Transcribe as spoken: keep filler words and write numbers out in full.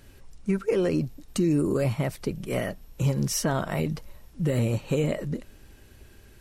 You really do have to get inside the head